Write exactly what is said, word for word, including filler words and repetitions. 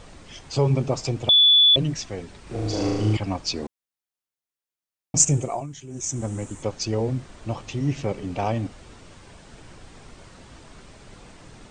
sondern das zentrale Trainingsfeld unserer Inkarnation. Du kannst in der anschließenden Meditation noch tiefer in dein